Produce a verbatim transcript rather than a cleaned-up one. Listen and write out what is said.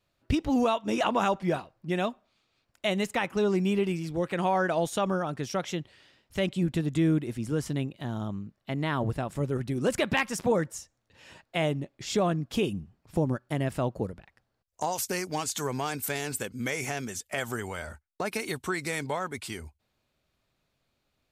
people who help me, I'm going to help you out, you know? And this guy clearly needed it. He's working hard all summer on construction. Thank you to the dude if he's listening. Um, and now, without further ado, let's get back to sports and Sean King, former N F L quarterback. Allstate wants to remind fans that mayhem is everywhere, like at your pregame barbecue.